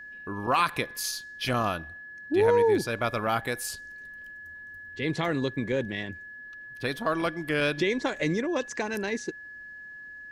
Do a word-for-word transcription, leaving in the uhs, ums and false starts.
Rockets. John, do you Woo. have anything to say about the Rockets? James Harden looking good, man. James Harden looking good. James Harden, and you know what's kind of nice?